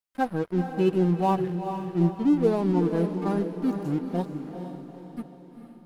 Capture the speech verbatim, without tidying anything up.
Cover is stayed in water, and blue whale numbers are increasing.